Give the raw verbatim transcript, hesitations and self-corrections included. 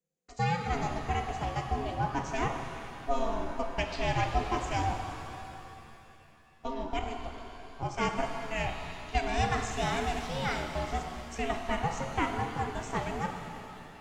Estoy entrenando para que salga conmigo a pasear con, con pechera y con paseador. Como un perrito. O sea, porque tiene demasiada energía. Entonces, si los perros se tardan cuando salen a